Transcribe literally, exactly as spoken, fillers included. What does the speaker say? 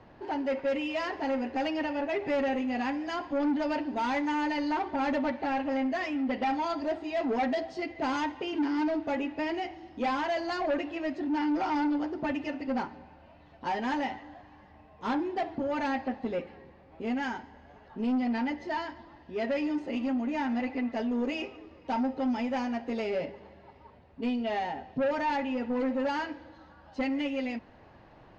தந்தை பெரியார், தலைவர் கலைஞர் அவர்கள், பேரறிஞர் அண்ணா போன்றவர் வாழ்நாளெல்லாம் பாடுபட்டார்கள் என்றா இந்த டெமோகிராபியை உடைச்சு காட்டி நானும் படிப்பேன்னு யாரெல்லாம் ஒடுக்கி வச்சிருந்தாங்களோ அவங்க வந்து படிக்கிறதுக்கு தான். அதனால அந்த போராட்டத்திலே, ஏன்னா நீங்க நினைச்சா எதையும் செய்ய முடியும். அமெரிக்கன் கல்லூரி தமுக்கம் மைதானத்திலே நீங்க போராடிய பொழுதுதான் சென்னையிலே